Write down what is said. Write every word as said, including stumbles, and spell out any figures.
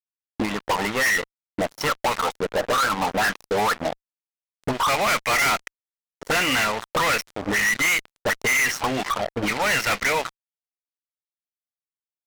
или повлияли на все отрасли, которые мы знаем сегодня. Слуховой аппарат – ценное устройство для людей с потерей слуха. Его изобрел